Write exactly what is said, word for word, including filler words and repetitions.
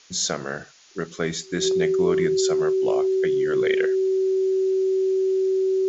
Summer replaced this Nickelodeon Summer block a year later.